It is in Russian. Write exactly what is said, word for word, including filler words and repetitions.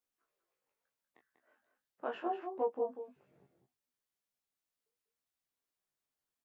Пошел в попу.